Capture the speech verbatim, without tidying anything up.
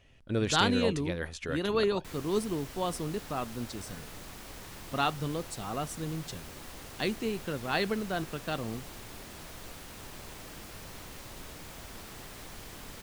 దానియేలు ఇరవై ఒక్క రోజులు ఉపవాసం ఉండి ప్రార్థన చేశాడు. ప్రార్థనలో చాలా శ్రమించాడు. అయితే ఇక్కడ రాయబడిన దాని ప్రకారం